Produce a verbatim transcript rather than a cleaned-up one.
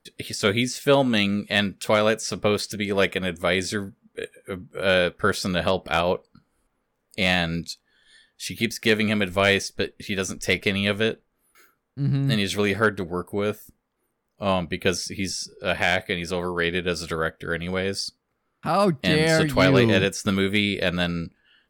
so he's filming, and Twilight's supposed to be like an advisor uh, person to help out, and she keeps giving him advice, but he doesn't take any of it, mm-hmm. and he's really hard to work with, um, because he's a hack and he's overrated as a director, anyways. How dare you! And so Twilight you. edits the movie, and then